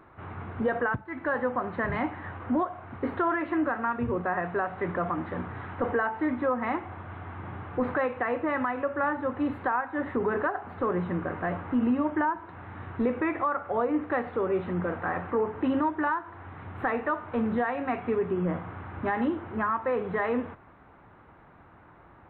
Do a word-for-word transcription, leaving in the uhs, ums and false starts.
या प्लास्टिड का जो फंक्शन है वो स्टोरेशन करना भी होता है प्लास्टिड का फंक्शन। तो प्लास्टिड जो है उसका एक टाइप है एमाइलोप्लास्ट जो कि स्टार्च और शुगर का स्टोरेशन करता है। इलियोप्लास्ट लिपिड और ऑयल्स का स्टोरेशन करता है। प्रोटीनोप्लास्ट साइट ऑफ एंजाइम एक्टिविटी है, यानी यहाँ पे एंजाइम